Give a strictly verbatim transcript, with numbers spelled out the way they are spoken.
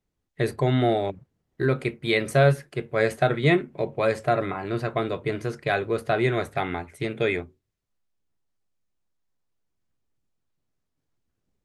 Es como lo que piensas que puede estar bien o puede estar mal, ¿no? O sea, cuando piensas que algo está bien o está mal, siento yo.